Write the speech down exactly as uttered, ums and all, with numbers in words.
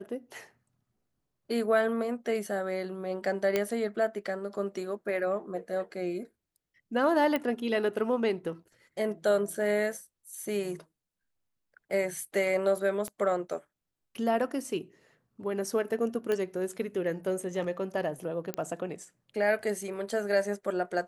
Igualmente, Isabel, me encantaría seguir platicando contigo, pero me tengo que ir. No, dale, tranquila, en otro momento. Entonces, sí, este, nos vemos pronto. Claro que sí. Buena suerte con tu proyecto de escritura, entonces ya me contarás luego qué pasa con eso. Claro que sí, muchas gracias por la plática.